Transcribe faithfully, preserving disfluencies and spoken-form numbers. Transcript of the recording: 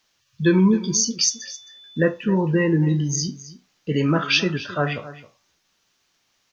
Dominique et Sixte, la tour delle Mélisie et les marchés de Trajan.